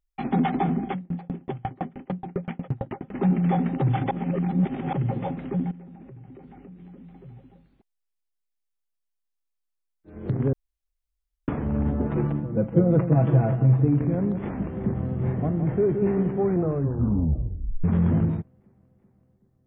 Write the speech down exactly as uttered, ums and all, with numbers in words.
The Tourist Broadcasting Station on thirteen forty-nine.